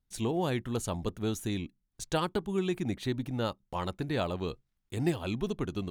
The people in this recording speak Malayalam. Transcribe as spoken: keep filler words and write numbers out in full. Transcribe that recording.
സ്ലോ ആയിട്ടുള്ള സമ്പദ്വ്യവസ്ഥയിൽ സ്റ്റാർട്ടപ്പുകളിലേക്ക് നിക്ഷേപിക്കുന്ന പണത്തിന്റെ അളവ് എന്നെ അത്ഭുതപ്പെടുത്തുന്നു.